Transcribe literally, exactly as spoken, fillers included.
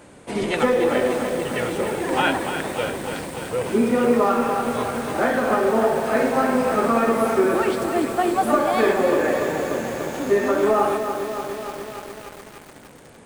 行きましょう。はい。近況には成田さんの開催に関わります。すごい人がいっぱいいますね。